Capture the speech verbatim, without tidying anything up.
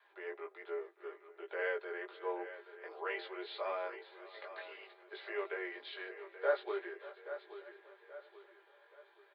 be able to be the, the, the dad that able to go and race with his son and compete his field day and shit. That's what it is. That's what it is. That's what it is.